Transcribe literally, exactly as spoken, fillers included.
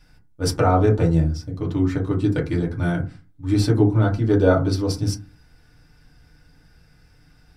ve správě peněz, jako to už jako ti taky řekne, můžeš se kouknout nějaký videa, abys vlastně